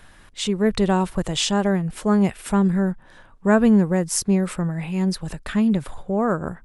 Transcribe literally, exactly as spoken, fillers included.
She ripped it off with a shudder and flung it from her, rubbing the red smear from her hands with a kind of horror.